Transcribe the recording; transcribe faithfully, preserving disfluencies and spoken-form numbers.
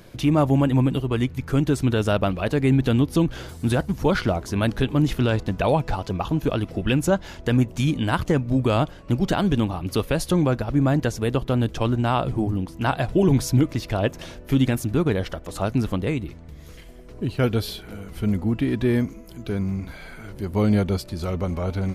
Thema, wo man im Moment noch überlegt, wie könnte es mit der Seilbahn weitergehen mit der Nutzung. Und sie hat einen Vorschlag. Sie meint, könnte man nicht vielleicht eine Dauerkarte machen für alle Koblenzer, damit die nach der Buga eine gute Anbindung haben zur Festung, weil Gabi meint, das wäre doch dann eine tolle Naherholungs- Naherholungsmöglichkeit für die ganzen Bürger der Stadt. Was halten Sie von der Idee? Ich halte das für eine gute Idee, denn wir wollen ja, dass die Seilbahn weiterhin